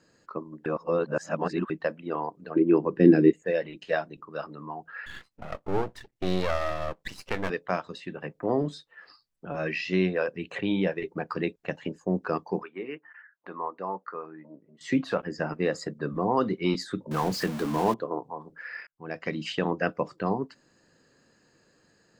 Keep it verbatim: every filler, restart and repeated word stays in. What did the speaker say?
comme le RUD, récemment établi en, dans l'Union européenne, avait fait à l'égard des gouvernements euh, hôtes. Et euh, puisqu'elle n'avait pas reçu de réponse, euh, j'ai euh, écrit avec ma collègue Catherine Fonck un courrier demandant qu'une une suite soit réservée à cette demande et soutenant cette demande en, en, en la qualifiant d'importante.